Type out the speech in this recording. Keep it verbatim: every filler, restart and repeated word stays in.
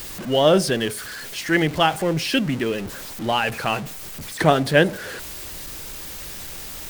was and if streaming platforms should be doing live con content.